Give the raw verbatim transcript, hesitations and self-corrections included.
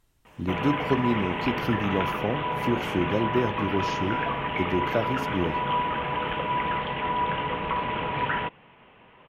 Les deux premiers noms qu'écrivit l'enfant furent ceux d'Albert Durocher et de Clarisse Goët.